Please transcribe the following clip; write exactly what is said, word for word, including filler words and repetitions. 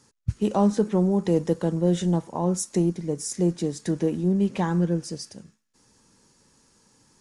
He also promoted the conversion of all state legislatures to the unicameral system.